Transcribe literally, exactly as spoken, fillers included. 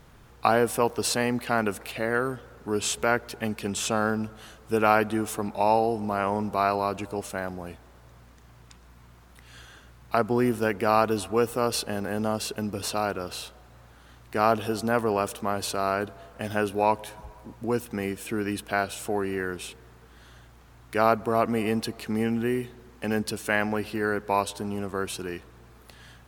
I have felt the same kind of care, respect, and concern that I do from all of my own biological family. I believe that God is with us and in us and beside us. God has never left my side and has walked with me through these past four years. God brought me into community and into family here at Boston University.